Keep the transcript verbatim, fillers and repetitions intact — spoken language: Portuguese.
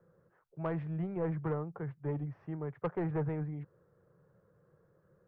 com umas linhas brancas dele em cima, tipo aqueles desenhozinhos